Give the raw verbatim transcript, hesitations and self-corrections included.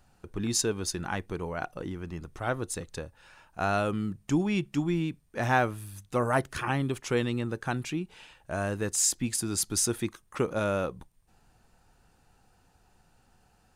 the police service in I P I D or even in the private sector, um, do we do we have the right kind of training in the country uh, that speaks to the specific uh,